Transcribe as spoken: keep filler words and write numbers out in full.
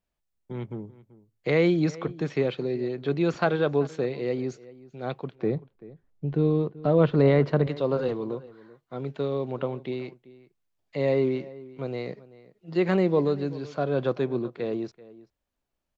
হম হম। AI use করতেছি আসলে, এই যে যদিও স্যারেরা বলছে এআই ইউজ না করতে, কিন্তু তাও আসলে এআই ছাড়া কি চলা যায় বলো? আমি তো মোটামুটি এআই মানে যেখানেই বলো যে যে স্যাররা যতই বলুক এআই ইউজ